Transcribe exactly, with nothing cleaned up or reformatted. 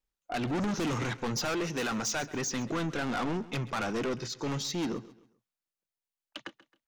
Algunos de los responsables de la masacre se encuentran aún en paradero desconocido.